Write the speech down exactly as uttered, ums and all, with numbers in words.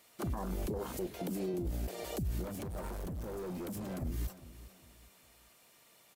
I'm closer to you when you have control of your mind.